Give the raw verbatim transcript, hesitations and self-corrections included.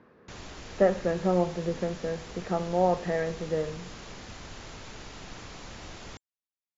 That's when some of the differences become more apparent to them.